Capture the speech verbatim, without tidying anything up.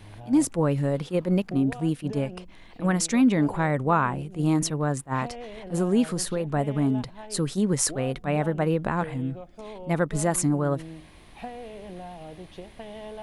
In his boyhood, he had been nicknamed Leafy Dick, and when a stranger inquired why, the answer was that, as a leaf was swayed by the wind, so he was swayed by everybody about him, never possessing a will of